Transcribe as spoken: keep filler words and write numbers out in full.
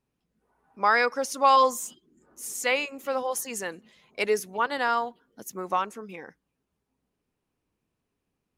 Mario Cristobal's saying for the whole season. It is one and oh. Let's move on from here.